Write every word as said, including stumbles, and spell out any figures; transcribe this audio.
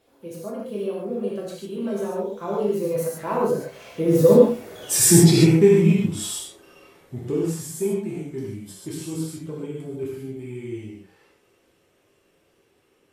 Eles podem querer algum momento adquirir, mas ao, ao eles verem essa causa, eles vão se sentir repelidos. Então eles se sentem repelidos. Pessoas que também vão defender